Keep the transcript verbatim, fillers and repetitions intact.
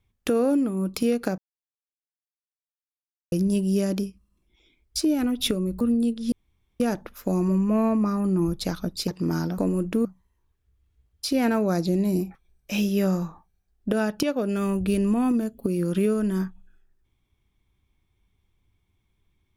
Too-nu tye ka nyig yadi ci en ocung i kor nyig yat fuomo mo ma onongo ocako cek malo kome odudo ci en owaco ni eyo do atyeko nongo gin mo me kweyo ryona.